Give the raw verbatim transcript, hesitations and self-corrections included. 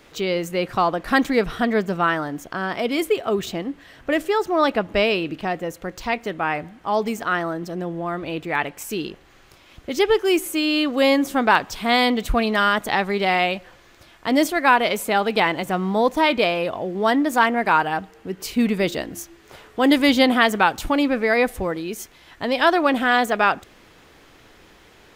which is, they call the country of hundreds of islands. Uh, it is the ocean, but it feels more like a bay because it's protected by all these islands and the warm Adriatic Sea. They typically see winds from about ten to twenty knots every day. And this regatta is sailed again as a multi-day, one design regatta with two divisions. One division has about twenty Bavaria forties, and the other one has about